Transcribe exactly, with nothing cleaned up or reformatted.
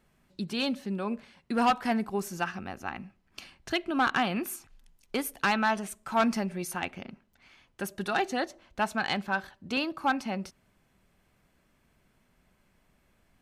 Ideenfindung überhaupt keine große Sache mehr sein. Trick Nummer eins ist einmal das Content Recyceln. Das bedeutet, dass man einfach den Content,